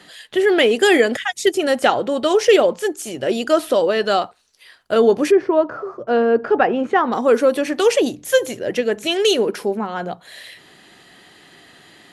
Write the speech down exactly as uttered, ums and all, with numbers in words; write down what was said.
就是每一个人看事情的角度都是有自己的一个所谓的，呃，我不是说刻呃刻板印象嘛，或者说就是都是以自己的这个经历为出发的。